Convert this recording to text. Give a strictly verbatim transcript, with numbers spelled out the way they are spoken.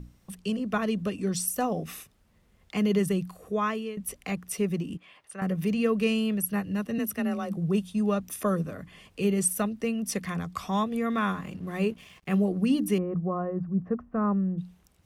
anybody but yourself. And it is a quiet activity. It's not a video game. It's not nothing that's going to like wake you up further. It is something to kind of calm your mind, right? And what we did was we took some